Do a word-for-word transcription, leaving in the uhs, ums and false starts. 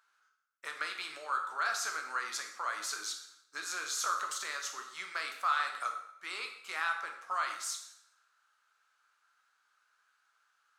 and maybe more aggressive in raising prices, this is a circumstance where you may find a big gap in price